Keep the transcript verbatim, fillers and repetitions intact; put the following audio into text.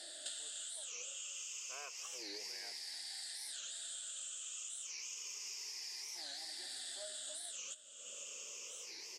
That's cool, man.